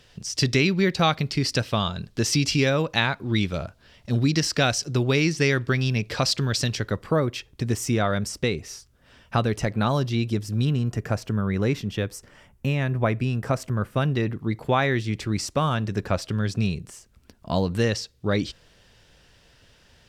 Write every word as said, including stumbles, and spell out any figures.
Today we are talking to Stefan, the C T O at Riva, and we discuss the ways they are bringing a customer-centric approach to the C R M space, how their technology gives meaning to customer relationships, and why being customer-funded requires you to respond to the customer's needs. All of this right here.